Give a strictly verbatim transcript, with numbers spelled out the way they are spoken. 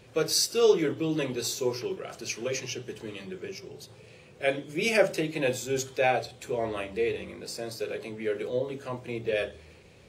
But still, you're building this social graph, this relationship between individuals. And we have taken at Zoosk that to online dating in the sense that I think we are the only company that